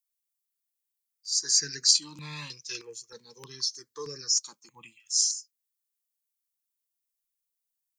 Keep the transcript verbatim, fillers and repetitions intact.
Se selecciona entre los ganadores de todas las categorías.